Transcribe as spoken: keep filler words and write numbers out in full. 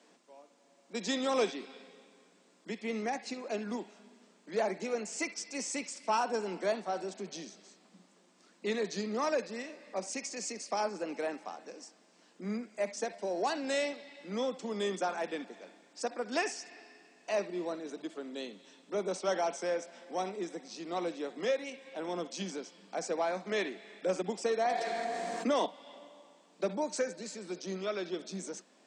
the genealogy. Between Matthew and Luke, we are given sixty-six fathers and grandfathers to Jesus. In a genealogy of sixty-six fathers and grandfathers, except for one name, no two names are identical. Separate list, everyone is a different name. Brother Swaggart says one is the genealogy of Mary and one of Jesus. I say, why of Mary? Does the book say that? No. The book says this is the genealogy of Jesus.